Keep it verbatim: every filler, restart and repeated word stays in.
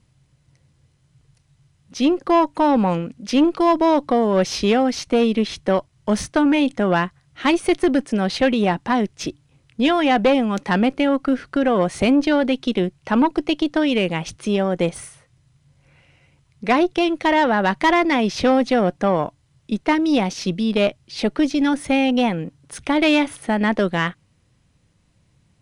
人工肛門、人工膀胱を使用している人、オストメイトは排泄物の処理やパウチ、尿や便を溜めておく袋を洗浄できる多目的トイレが必要です。外見からはわからない症状等、痛みやしびれ、食事の制限、疲れやすさなどが